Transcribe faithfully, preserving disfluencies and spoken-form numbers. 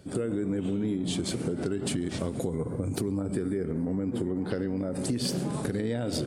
Întreagă nebunie ce se petrece acolo, într-un atelier, în momentul în care un artist creează.